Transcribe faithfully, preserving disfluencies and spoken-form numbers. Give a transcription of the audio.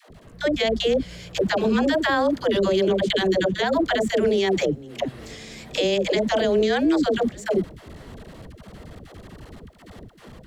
ya que estamos mandatados por el Gobierno Regional de los Lagos para hacer unidad técnica. Eh, en esta reunión nosotros presentamos